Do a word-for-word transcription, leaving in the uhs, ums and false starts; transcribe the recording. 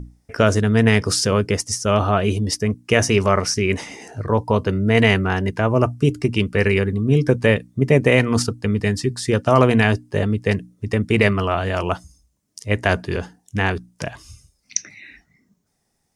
aikaa siinä menee, kun se oikeasti saadaan ihmisten käsivarsiin rokote menemään, niin tämä voi olla pitkäkin periodi. Niin miltä te, miten te ennustatte, miten syksy ja talvi näyttää ja miten, miten pidemmällä ajalla etätyö näyttää?